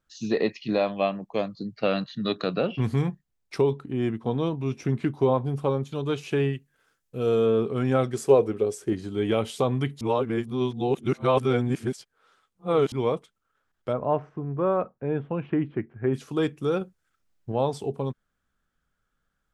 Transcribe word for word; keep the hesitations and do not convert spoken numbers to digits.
Sizi etkileyen var mı Quentin Tarantino kadar? Hı hı. Çok iyi bir konu. Bu çünkü Quentin Tarantino'da şey e, ön yargısı vardı biraz seyircide. Yaşlandık var ve öyle var. Ben aslında en son şeyi çektim. Hateful Eight'le Once Upon a